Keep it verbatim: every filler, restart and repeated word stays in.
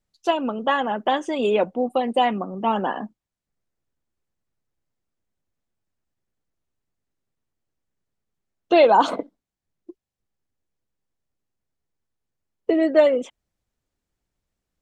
在蒙大拿，但是也有部分在蒙大拿。对吧？对对对，